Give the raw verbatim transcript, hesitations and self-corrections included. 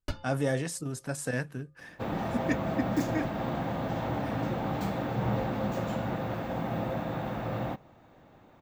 A viagem é sua, tá certo.